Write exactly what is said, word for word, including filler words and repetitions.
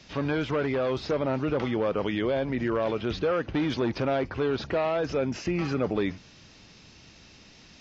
From News Radio seven hundred W R W N, meteorologist Eric Beasley. Tonight, clear skies, unseasonably